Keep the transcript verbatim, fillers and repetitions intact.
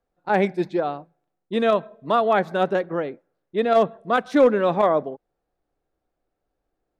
I hate this job. You know, my wife's not that great. You know, my children are horrible.